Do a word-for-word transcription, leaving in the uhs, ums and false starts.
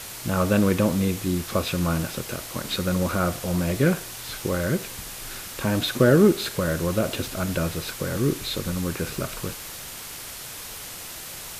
Now then we don't need the plus or minus at that point. So then we'll have omega squared times square root squared. Well, that just undoes a square root. So then we're just left with